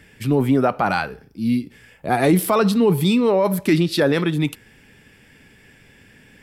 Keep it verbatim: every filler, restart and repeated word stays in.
Os novinhos da parada. E aí fala de novinho, óbvio que a gente já lembra de Nick